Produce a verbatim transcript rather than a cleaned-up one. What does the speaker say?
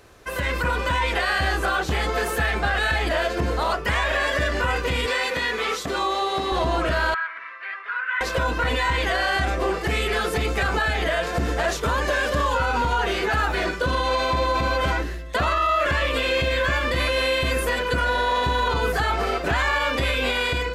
Sem fronteiras, ó gente sem barreiras, ó terra de partilha e de mistura. As companheiras, por trilhos e cameiras, as contas do amor e da aventura. Torem e Landim se cruzam, Landim e